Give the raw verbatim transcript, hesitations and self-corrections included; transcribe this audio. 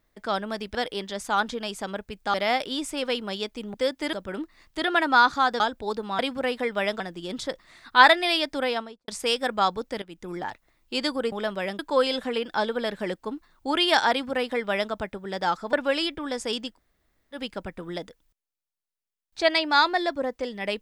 அனுமதி பெற என்ற சான்றினை சமர்ப்பித்தார் இ சேவை மையத்தின் திருப்படும் திருமணமாகாததால் போதுமான அறிவுரைகள் வழங்கினது என்று அறநிலையத்துறை அமைச்சர் சேகர்பாபு தெரிவித்துள்ளார். இதுகுறித்து மூலம் வழங்க கோயில்களின் அலுவலர்களுக்கும் உரிய அறிவுரைகள் வழங்கப்பட்டுள்ளதாக அவர் வெளியிட்டுள்ள செய்தி தெரிவிக்கப்பட்டுள்ளது. சென்னை மாமல்லபுரத்தில் நடைபெற்ற